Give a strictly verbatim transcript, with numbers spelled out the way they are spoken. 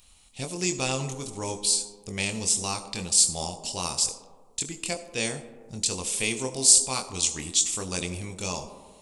Heavily bound with ropes, the man was locked in a small closet, to be kept there until a favorable spot was reached for letting him go.